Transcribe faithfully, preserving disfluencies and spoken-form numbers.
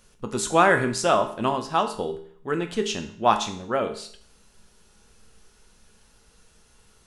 But the squire himself and all his household were in the kitchen watching the roast.